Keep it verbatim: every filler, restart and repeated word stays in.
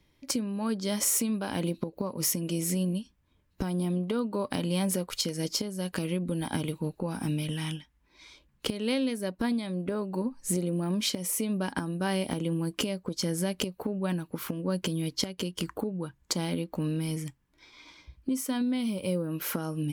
Wakati mmoja simba alipokuwa usingizini, panya mdogo alianza kucheza cheza karibu na alikokuwa amelala. Kelele za panya mdogo zilimwamsha simba ambaye alimwekea kucha zake kubwa na kufungua kinywa chake kikubwa tayari kummeza. "Nisamehe ewe mfalme,"